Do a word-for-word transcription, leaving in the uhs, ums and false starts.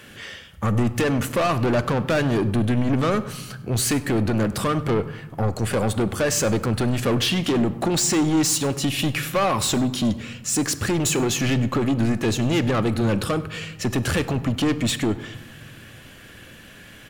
Un des thèmes phares de la campagne de deux mille vingt, on sait que Donald Trump, en conférence de presse avec Anthony Fauci, qui est le conseiller scientifique phare, celui qui s'exprime sur le sujet du Covid aux États-Unis, et bien avec Donald Trump, c'était très compliqué puisque